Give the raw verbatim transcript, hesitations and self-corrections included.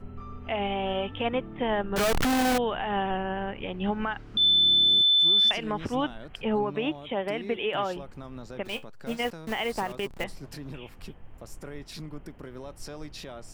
آه كانت مراته آه يعني هما المفروض هو بيت شغال بالاي اي، تمام؟ في ناس نقلت على البيت ده.